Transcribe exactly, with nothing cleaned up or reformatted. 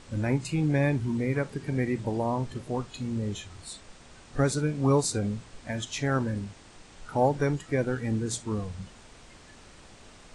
The nineteen men who made up the committee belonged to fourteen nations. President Wilson, as chairman, called them together in this room.